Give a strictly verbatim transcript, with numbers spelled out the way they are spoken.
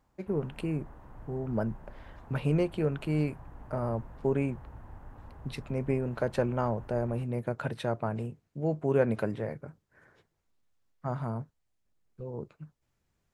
देखिए उनकी वो मन महीने की उनकी अ, पूरी जितनी भी उनका चलना होता है, महीने का खर्चा पानी, वो पूरा निकल जाएगा। हाँ, हाँ। तो